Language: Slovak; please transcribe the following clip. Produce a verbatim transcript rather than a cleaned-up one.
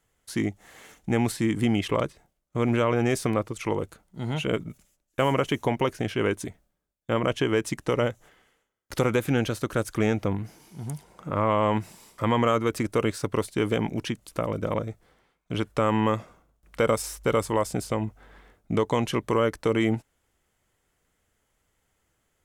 si nemusí vymýšľať. Hovorím, že ale ja nie som na to človek. Uh-huh. Že ja mám radšej komplexnejšie veci. Ja mám radšej veci, ktoré, ktoré definujem častokrát s klientom. Uh-huh. A, a mám rád veci, ktorých sa proste viem učiť stále ďalej. Že tam teraz, teraz vlastne som dokončil projekt, ktorý